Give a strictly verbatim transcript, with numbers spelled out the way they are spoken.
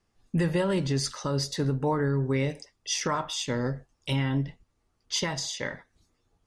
The village is close to the border with Shropshire and Cheshire.